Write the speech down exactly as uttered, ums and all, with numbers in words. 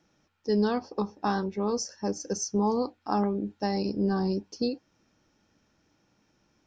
The north of Andros has a small arbainite.